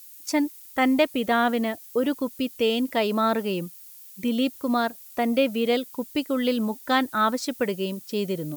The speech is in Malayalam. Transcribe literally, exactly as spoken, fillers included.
അച്ഛൻ തന്റെ പിതാവിന് ഒരു കുപ്പി തേൻ കൈമാറുകയും ദിലീപ് കുമാർ തന്റെ വിരൽ കുപ്പിക്കുള്ളിൽ മുക്കാൻ ആവശ്യപ്പെടുകയും ചെയ്തിരുന്നു.